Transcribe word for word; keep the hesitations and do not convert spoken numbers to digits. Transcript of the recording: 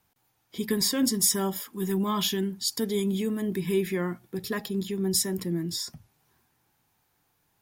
He concerns himself with a Martian studying human behavior but lacking human sentiments.